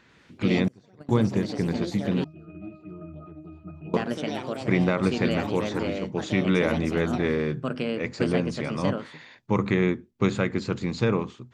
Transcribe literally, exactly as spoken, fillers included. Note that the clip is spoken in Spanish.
clientes frecuentes que necesiten el darles el mejor brindarles el mejor servicio posible a nivel de porque, excelencia, pues, ¿no? Porque pues hay que ser sinceros.